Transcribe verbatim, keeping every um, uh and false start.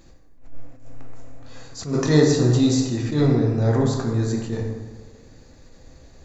смотреть индийские фильмы на русском языке